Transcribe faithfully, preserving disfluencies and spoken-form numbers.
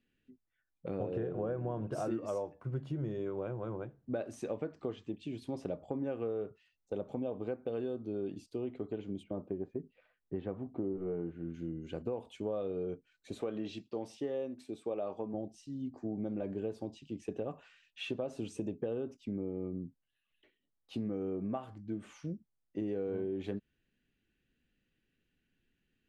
Ok, ouais, moi, un Euh, petit- al- c'est, alors plus petit, mais ouais, ouais, ouais. Bah, c'est, en fait, quand j'étais petit, justement, c'est la première, euh, c'est la première vraie période euh, historique auquel je me suis intéressé. Et j'avoue que euh, je- je- j'adore, tu vois, euh, que ce soit l'Égypte ancienne, que ce soit la Rome antique ou même la Grèce antique, et cetera. Je sais pas, c'est c'est des périodes qui me, qui me marquent de fou. Et Mm. euh, j'aime